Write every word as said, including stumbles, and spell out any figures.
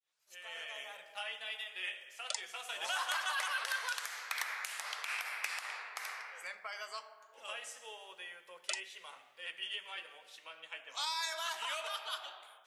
えー、体内年齢さんじゅうさんさいです。先輩だぞ。体脂肪でいうと軽肥満、えー、ビーエムアイ でも肥満に入ってます。あーやばい